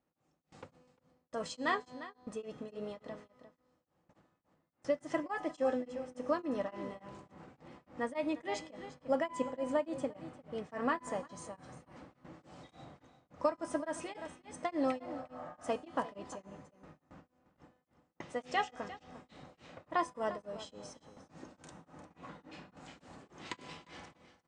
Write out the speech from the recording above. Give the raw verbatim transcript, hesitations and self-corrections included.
Толщина девять миллиметров. Цвет циферблата черный, стекло минеральное. На задней крышке логотип производителя и информация о часах. Корпус и браслет стальной, с ай пи-покрытием. Застежка раскладывающаяся.